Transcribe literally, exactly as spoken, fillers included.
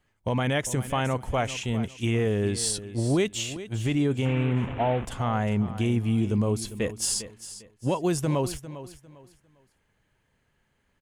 Well, my next well, and my final next question, final question is, is which, which video game all time gave you the most fits? What was the most